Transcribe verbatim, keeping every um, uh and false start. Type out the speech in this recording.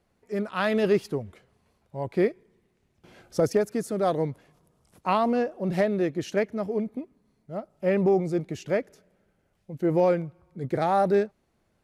in eine Richtung. Okay? Das heißt, jetzt geht es nur darum, Arme und Hände gestreckt nach unten, ja? Ellenbogen sind gestreckt und wir wollen eine gerade